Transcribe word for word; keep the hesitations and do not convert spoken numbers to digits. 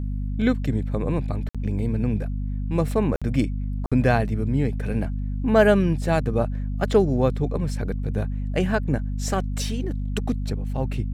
ꯂꯨꯞꯀꯤ ꯃꯤꯐꯝ ꯑꯃ ꯄꯥꯡꯊꯣꯛꯂꯤꯉꯩ ꯃꯅꯨꯡꯗ ꯃꯐꯝ ꯑꯗꯨꯒꯤ ꯈꯨꯟꯗꯥꯔꯤꯕ ꯃꯤꯑꯣꯏ ꯈꯔꯅ ꯃꯔꯝ ꯆꯥꯗꯕ ꯑꯆꯧꯕ ꯋꯥꯊꯣꯛ ꯑꯃ ꯁꯥꯒꯠꯄꯗ ꯑꯩꯍꯥꯛꯅ ꯁꯥꯊꯤꯅ ꯇꯨꯀꯠꯆꯕ ꯐꯥꯎꯈꯤ ꯫